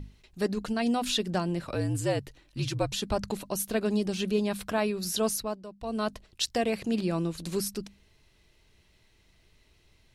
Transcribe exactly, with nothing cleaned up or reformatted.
Według najnowszych danych O N Z liczba przypadków ostrego niedożywienia w kraju wzrosła do ponad czterech milionów dwustu tysięcy.